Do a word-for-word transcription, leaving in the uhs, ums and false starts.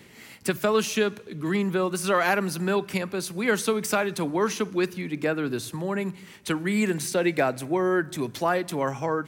To Fellowship Greenville, this is our Adams Mill campus. We are so excited to worship with you together this morning, to read and study God's word, to apply it to our hearts.